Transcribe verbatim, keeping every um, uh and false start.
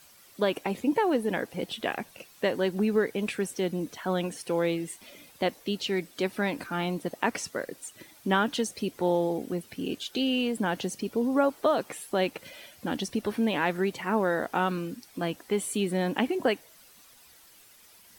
like, I think that was in our pitch deck, that like we were interested in telling stories that featured different kinds of experts, not just people with P H Ds, not just people who wrote books, like not just people from the ivory tower. Um, like this season, I think like